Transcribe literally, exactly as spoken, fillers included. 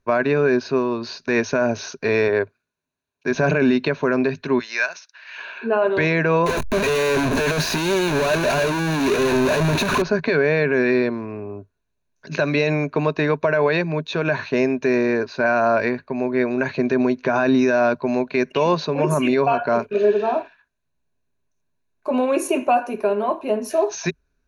Varios de esos, de esas, eh, de esas reliquias fueron destruidas, Claro. pero, eh, pero sí, igual hay, el- hay muchas cosas que ver. em, También, como te digo, Paraguay es mucho la gente, o sea, es como que una gente muy cálida, como que todos Muy somos amigos acá. simpática, ¿verdad? Como muy simpática, ¿no? Pienso. Sí,